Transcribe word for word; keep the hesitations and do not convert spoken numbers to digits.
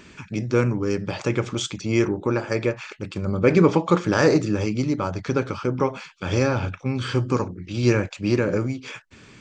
جدًا ومحتاجة فلوس كتير وكل حاجة، لكن لمّا باجي بافكّر في العائد اللي هييجي لي بعد كده كخبرة، فهي هتكون خبرة كبيرة، كبيرة أوي